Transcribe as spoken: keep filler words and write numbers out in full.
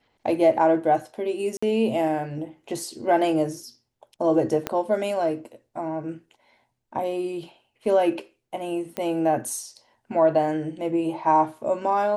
I get out of breath pretty easy, and just running is a little bit difficult for me. Like, um, I feel like anything that's more than maybe half a mile